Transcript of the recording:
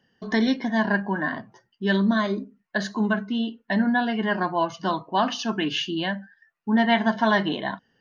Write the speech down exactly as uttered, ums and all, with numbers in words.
El taller quedà arraconat i el mall es convertí en un alegre rebost del qual sobreeixia una verda falaguera.